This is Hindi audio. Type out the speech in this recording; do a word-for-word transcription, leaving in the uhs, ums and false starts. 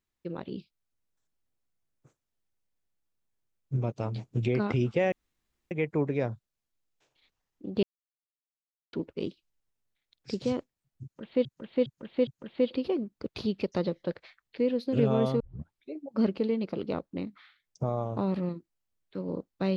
बीमारी बता। गेट का। ठीक है, गेट टूट गया। गेट टूट गई। ठीक है। और फिर और फिर और फिर और फिर ठीक है। ठीक है था जब तक। फिर उसने रिवर्स हाँ। वो घर के लिए निकल गया अपने। हाँ। और तो भाई